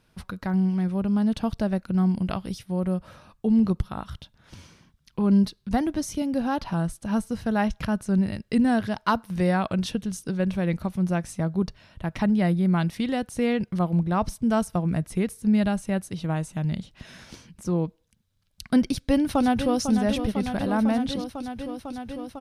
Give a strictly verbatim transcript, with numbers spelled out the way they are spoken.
aufgegangen, mir wurde meine Tochter weggenommen und auch ich wurde umgebracht. Und wenn du bis hierhin gehört hast, hast du vielleicht gerade so eine innere Abwehr und schüttelst eventuell den Kopf und sagst, ja gut, da kann ja jemand viel erzählen. Warum glaubst du das? Warum erzählst du mir das jetzt? Ich weiß ja nicht. So. Und ich bin von Natur aus ein sehr spiritueller Mensch.